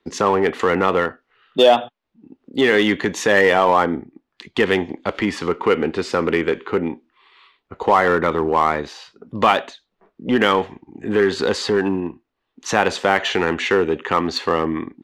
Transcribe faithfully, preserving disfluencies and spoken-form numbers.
and selling it for another. Yeah. You know, you could say, oh, I'm giving a piece of equipment to somebody that couldn't acquire it otherwise. But, you know, there's a certain satisfaction, I'm sure, that comes from